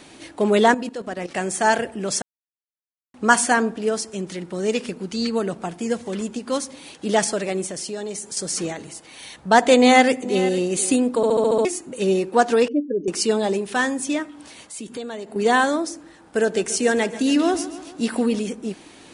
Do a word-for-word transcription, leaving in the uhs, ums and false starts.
como el ámbito para alcanzar los más amplios entre el Poder Ejecutivo, los partidos políticos y las organizaciones sociales. Va a tener eh, cinco, eh, cuatro ejes: protección a la infancia, sistema de cuidados, protección activos y jubilación.